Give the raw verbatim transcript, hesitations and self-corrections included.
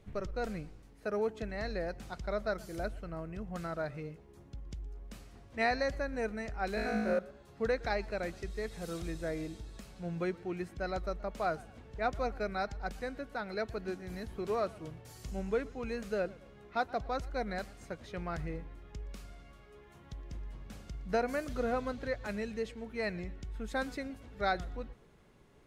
प्रकरणी सर्वोच्च न्यायालयात अकरा तारखेला सुनावणी होणार आहे। न्यायालयाचा निर्णय आल्यानंतर पुढे काय करायचे ते ठरवले जाईल। मुंबई पोलीस दलाचा तपास या प्रकरणात अत्यंत चांगल्या पद्धतीने सुरू असून मुंबई पोलीस दल हा तपास करण्यात सक्षम आहे। दरम्यान गृहमंत्री अनिल देशमुख यांनी सुशांत सिंग राजपूत